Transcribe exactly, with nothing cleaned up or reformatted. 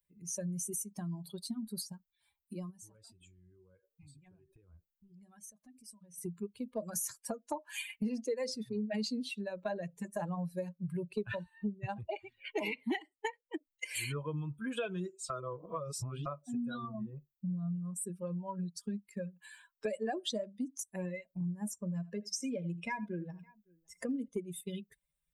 ça nécessite un entretien, tout ça. Il y en a certains. Ouais, c'est du, ouais, c'est il, y en a, ouais. il y en a certains qui sont restés bloqués pendant un certain temps. Et j'étais là, j'ai fait, imagine, je suis là-bas, la tête à l'envers, bloquée pendant une heure. Je ne remonte plus jamais. Alors, euh, sans J, c'est non, terminé. Non, non, c'est vraiment le truc. Euh... Ben, là où j'habite, euh, on a ce qu'on appelle, tu sais, il y a les câbles là. C'est comme les téléphériques.